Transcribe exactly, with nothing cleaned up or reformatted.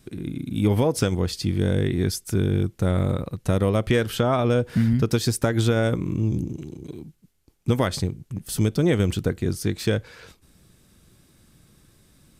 i owocem właściwie jest ta, ta rola pierwsza, ale mhm. to też jest tak, że no właśnie, w sumie to nie wiem, czy tak jest, jak się